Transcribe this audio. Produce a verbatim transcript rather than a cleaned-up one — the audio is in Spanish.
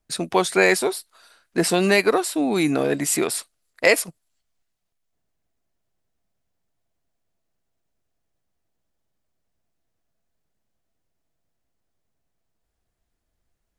Es un postre de esos, de esos negros, uy, no, delicioso. Eso.